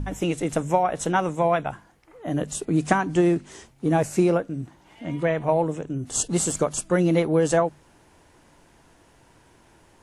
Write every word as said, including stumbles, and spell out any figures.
I think it's, it's a vi it's another Viber, and it's you can't do, you know, feel it and, and grab hold of it. And this has got spring in it, whereas L